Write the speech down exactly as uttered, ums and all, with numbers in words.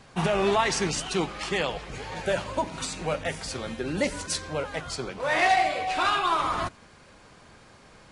The license to kill. The hooks were excellent. The lifts were excellent. Hey, come on!